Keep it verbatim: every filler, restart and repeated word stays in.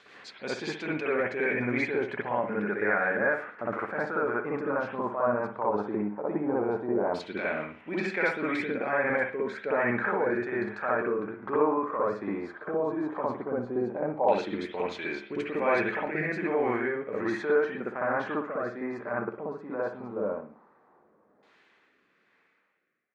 Assistant Director in the Research Department at the I M F and Professor of International Finance Policy at the University of Amsterdam. We discussed the recent I M F book Stein co-edited titled Global Crises, Causes, Consequences and Policy Responses, which provides a comprehensive overview of research into the financial crises and the policy lessons learned.